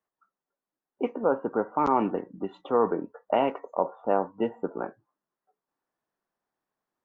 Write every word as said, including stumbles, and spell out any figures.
It was a profoundly disturbing act of self-discipline.